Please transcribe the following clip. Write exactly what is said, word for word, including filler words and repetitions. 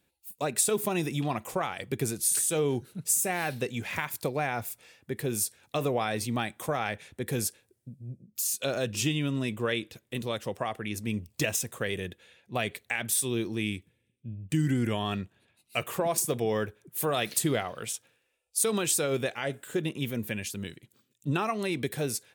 like so funny that you want to cry because it's so sad that you have to laugh because otherwise you might cry because a genuinely great intellectual property is being desecrated, like absolutely doo-dooed on across the board for like two hours. So much so that I couldn't even finish the movie. Not only because